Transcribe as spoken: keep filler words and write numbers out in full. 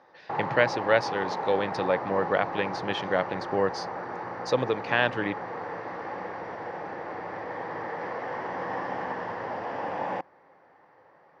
impressive wrestlers go into like more grappling, submission grappling sports. Some of them can't really.